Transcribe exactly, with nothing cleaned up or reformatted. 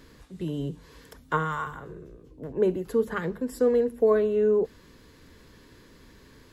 be um, maybe too time consuming for you.